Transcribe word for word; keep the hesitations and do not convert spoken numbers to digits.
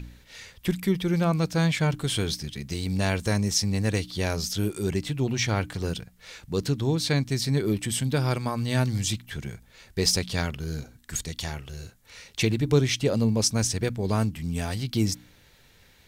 Türk kültürünü anlatan şarkı sözleri, deyimlerden esinlenerek yazdığı öğreti dolu şarkıları, Batı-Doğu sentezini ölçüsünde harmanlayan müzik türü, bestekarlığı, güftekarlığı, Çelebi Barış diye anılmasına sebep olan dünyayı gez